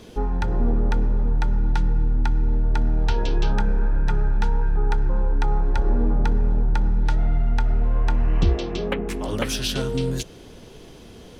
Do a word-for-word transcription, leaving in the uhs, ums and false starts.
Алдап шашатын